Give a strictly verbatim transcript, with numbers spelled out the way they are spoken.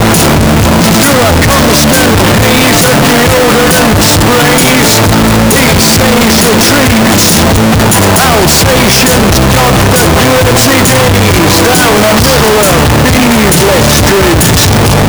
Till I come to spend the days in the odor and the sprays. These days the trees, outstations, up the good days, down the middle of needless streets.